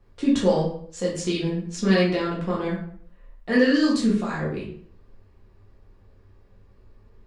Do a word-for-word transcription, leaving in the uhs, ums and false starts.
"Too tall," said Stephen, smiling down upon her, "and a little too fiery."